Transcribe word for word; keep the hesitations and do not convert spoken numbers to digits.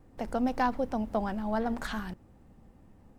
แต่ก็ไม่กล้าพูดตรงๆนะว่ารำคาญ